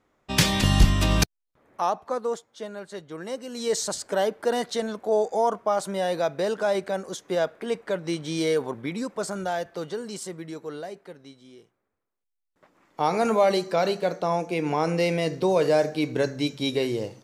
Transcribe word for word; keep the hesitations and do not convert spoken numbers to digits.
आपका दोस्त चैनल से जुड़ने के लिए सब्सक्राइब करें चैनल को और पास में आएगा बेल का आइकन, उस पर आप क्लिक कर दीजिए और वीडियो पसंद आए तो जल्दी से वीडियो को लाइक कर दीजिए। आंगनवाड़ी कार्यकर्ताओं के मानदेय में दो हज़ार की वृद्धि की गई है।